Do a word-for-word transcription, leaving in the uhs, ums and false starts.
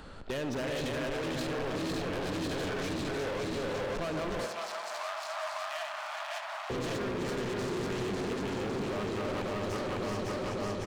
Dan's actually